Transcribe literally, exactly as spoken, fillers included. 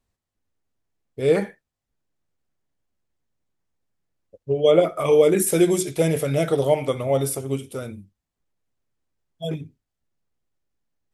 ايه؟ هو لا، هو لسه ليه جزء تاني، فالنهايه كانت غامضه ان هو لسه في جزء تاني. تاني.